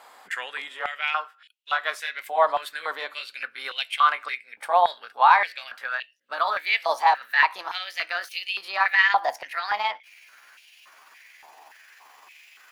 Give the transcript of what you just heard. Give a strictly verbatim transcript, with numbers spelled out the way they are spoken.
control the E G R valve. Like I said before, most newer vehicles are going to be electronically controlled with wires going to it. But older vehicles have a vacuum hose that goes to the E G R valve that's controlling it.